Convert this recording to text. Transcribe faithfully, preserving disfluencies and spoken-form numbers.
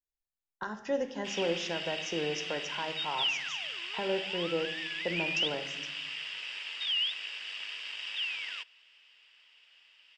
After the cancellation of that series for its high costs, Heller created The Mentalist.